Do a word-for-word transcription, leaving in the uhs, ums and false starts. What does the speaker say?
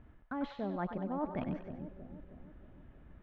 I shall like it of all things.